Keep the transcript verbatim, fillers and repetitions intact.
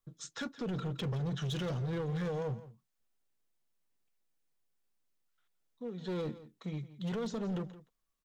스태프들을 그렇게 많이 두지를 않으려고 해요. 그 이제 그 이런 사람들